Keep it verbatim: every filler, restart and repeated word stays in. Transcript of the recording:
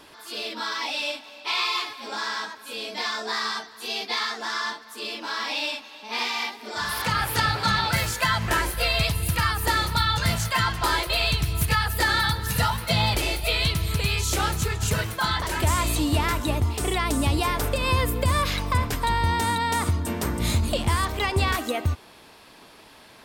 Лапті мої, ех, лапті да лапті да лапті мої, ех, лапті. Сказав малышка, прости, сказал малышка, пойми, сказал все впереди, еще чуть-чуть подожди. Пока сияет ранняя звезда и охраняет